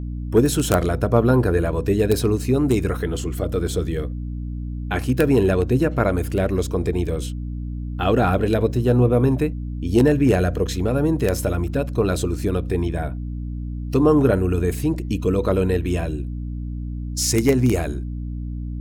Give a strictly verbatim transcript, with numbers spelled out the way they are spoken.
Puedes usar la tapa blanca de la botella de solución de hidrógeno sulfato de sodio. Agita bien la botella para mezclar los contenidos. Ahora abre la botella nuevamente y llena el vial aproximadamente hasta la mitad con la solución obtenida. Toma un gránulo de zinc y colócalo en el vial. Sella el vial.